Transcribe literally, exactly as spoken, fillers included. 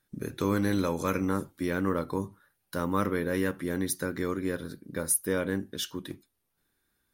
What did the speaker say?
Beethovenen laugarrena pianorako, Tamar Beraia pianista georgiar gaztearen eskutik.